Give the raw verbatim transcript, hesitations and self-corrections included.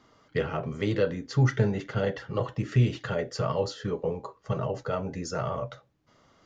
Wir haben weder die Zuständigkeit noch die Fähigkeit zur Ausführung von Aufgaben dieser Art.